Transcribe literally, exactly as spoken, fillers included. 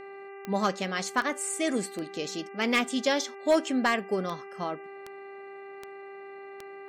محاکمش فقط سه روز طول کشید و نتیجهش حکم بر گناهکار بود.